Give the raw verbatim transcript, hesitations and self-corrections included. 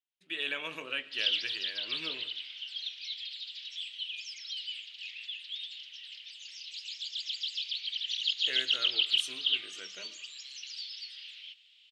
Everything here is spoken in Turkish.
bir eleman olarak geldi yani, anladın mı? Evet abi, o kesinlikle de zaten.